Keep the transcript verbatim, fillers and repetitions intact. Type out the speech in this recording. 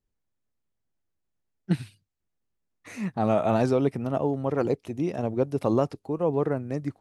انا انا عايز اقول لك ان انا اول مره لعبت دي انا بجد طلعت الكوره بره النادي